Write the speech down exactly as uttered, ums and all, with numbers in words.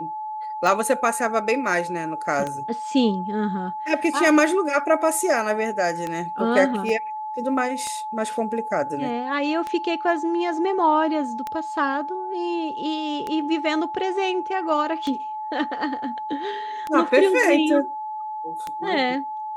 Lá você passeava bem mais, né, no caso. Sim, aham. É porque tinha mais lugar para passear, na verdade, né? Porque Aham. aqui é tudo mais, mais complicado, né? É, aí eu fiquei com as minhas memórias do passado e, e, e vivendo o presente agora aqui, Ah, no friozinho. perfeito. É.